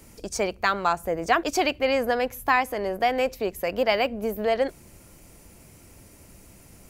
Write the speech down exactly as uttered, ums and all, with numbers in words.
içerikten bahsedeceğim. İçerikleri izlemek isterseniz de Netflix'e girerek dizilerin